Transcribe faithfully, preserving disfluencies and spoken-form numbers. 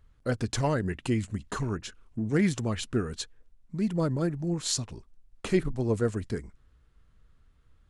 At the time it gave me courage, raised my spirits, made my mind more subtle, capable of everything.